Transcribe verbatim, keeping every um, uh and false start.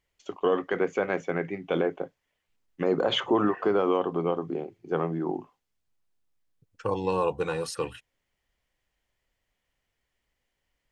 استقرار كده سنة سنتين تلاتة، ما يبقاش كله كده ضرب ضرب يعني زي ما بيقولوا. ان شاء الله ربنا ييسر.